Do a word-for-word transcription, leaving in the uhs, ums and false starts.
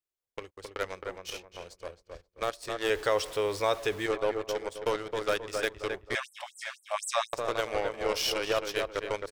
koliko je spreman da uči nove stvari. Naš cilj je, kao što znate, bio da obučimo sto ljudi za I T sektor u Pircu, a sad stavljamo još jače kartonske